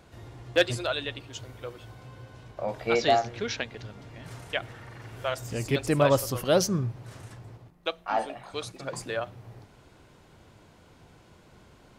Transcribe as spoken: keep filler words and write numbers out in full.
Ja, die sind alle leer, die Kühlschränke, glaube ich. Okay, Achso, hier sind Kühlschränke drin, okay. Ja. Da ist ja, gebt dir mal was zu fressen. Ich glaube, die sind größtenteils leer.